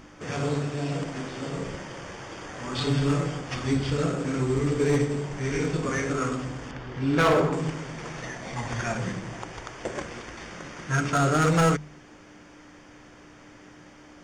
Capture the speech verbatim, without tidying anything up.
അമിത് അങ്ങനെ ഓരോരുത്തരെയും പേരെടുത്ത് പറയേണ്ടതാണ്. എല്ലാവർക്കും നമസ്കാരം. ഞാൻ സാധാരണ